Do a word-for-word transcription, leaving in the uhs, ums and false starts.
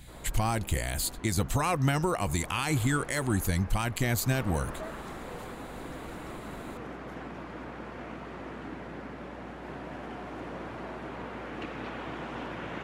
Podcast is a proud member of the I Hear Everything Podcast Network.